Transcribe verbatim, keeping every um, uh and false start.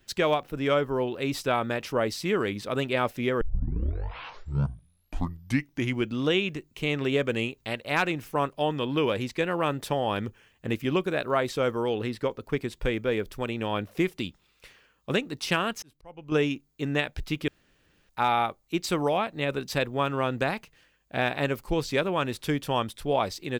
Let's go up for the overall E-Star Match Race Series. I think Alfieri predicted he would lead Canley Ebony, and out in front on the lure, he's going to run time. And if you look at that race overall, he's got the quickest P B of twenty-nine fifty. I think the chances probably in that particular, uh, it's a right now that it's had one run back. Uh, and of course, the other one is two times twice in a